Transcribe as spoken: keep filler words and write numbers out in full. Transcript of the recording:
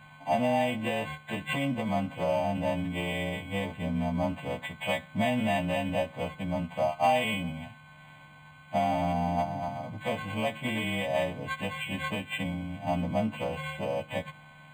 And then I just changed the mantra and then gave him a mantra to TrackMan, and then that was the mantra Aing. Uh, because luckily I was just researching on the mantras uh, text.